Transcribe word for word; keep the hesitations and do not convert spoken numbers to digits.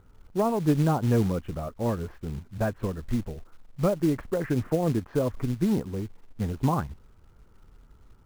Ronald did not know much about artists and that sort of people, but the expression formed itself conveniently in his mind.